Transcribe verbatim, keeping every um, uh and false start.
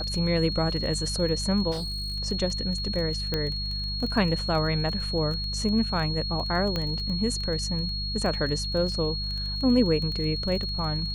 Perhaps he merely brought it as a sort of symbol, suggested Mister Beresford, a kind of flowery metaphor, signifying that all Ireland, in his person, is at her disposal, only waiting to be played upon.